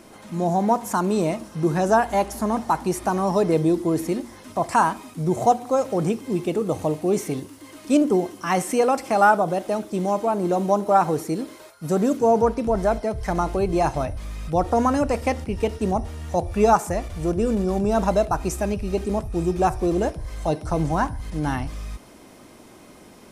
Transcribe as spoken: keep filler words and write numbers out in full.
মহম্মদ সামিয়ে দুহেজাৰ এক চনত পাকিস্তানৰ হৈ ডেবিউ কৰিছিল তথা দুশতকৈ অধিক উইকেটো দখল কৰিছিল কিন্তু আই চি এলত খেলাৰ বাবে তেওঁক টিমৰ পৰা নিলম্বন কৰা হৈছিল যদিও পৰৱৰ্তী পৰ্যায়ত তেওঁক ক্ষমা কৰি দিয়া হয় বৰ্তমানেও তেখেত ক্ৰিকেট টিমত সক্ৰিয় আছে যদিও নিয়মীয়াভাৱে পাকিস্তানী ক্ৰিকেট টিমত সুযোগ লাভ কৰিবলৈ সক্ষম হোৱা নাই